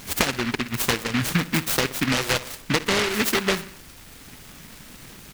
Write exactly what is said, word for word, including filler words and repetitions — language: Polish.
Chciałbym tu dzisiaj z wami i trzeci może, bo to jest jedna